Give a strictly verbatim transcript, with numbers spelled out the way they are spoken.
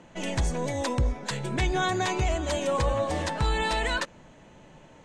inzu imenywa na nyene yo